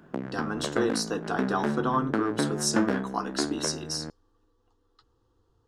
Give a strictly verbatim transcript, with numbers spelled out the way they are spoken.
demonstrates that Didelphodon groups with semi-aquatic species.